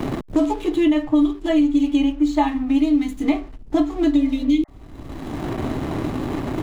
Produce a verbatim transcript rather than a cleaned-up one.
Tapu kütüğüne konutla ilgili gerekli şerhin verilmesine tapu müdürlüğüne